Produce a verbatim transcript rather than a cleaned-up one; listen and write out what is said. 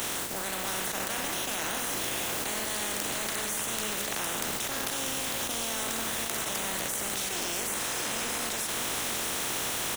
We're going to want to cut that in half. And then I received um, turkey, ham, and some cheese. And you can just